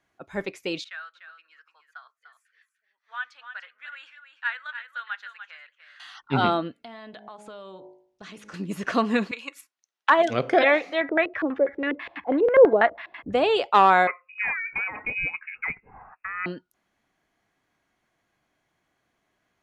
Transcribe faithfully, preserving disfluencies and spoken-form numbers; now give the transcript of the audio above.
a perfect stage show. The movie musical itself is wanting, but it really, I love it so much as a kid. Mm-hmm. Um, and also the High School Musical movies. I okay. they're they're great comfort food, and you know what? They are. Um,